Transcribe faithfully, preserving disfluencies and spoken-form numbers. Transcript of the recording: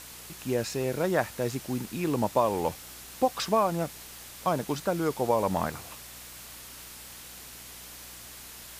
Äkkiä se räjähtäisi kuin ilmapallo. Poks vaan ja aina kun sitä lyö kovalla mailalla.